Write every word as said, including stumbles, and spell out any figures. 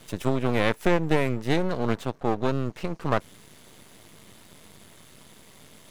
조우종의 에프엠 대행진 오늘 첫 곡은 핑크 마